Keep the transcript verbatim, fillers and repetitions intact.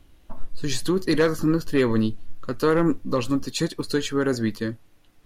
Существует и ряд основных требований, которым должно отвечать устойчивое развитие.